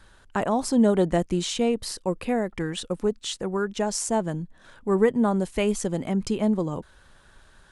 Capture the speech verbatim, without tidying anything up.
I also noted that these shapes or characters, of which there were just seven, were written on the face of an empty envelope.